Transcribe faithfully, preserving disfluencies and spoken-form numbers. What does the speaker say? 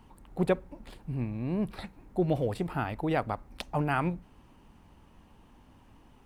กูจะหืมกูโมโหชิบหายกูอยากแบบเอาน้ำ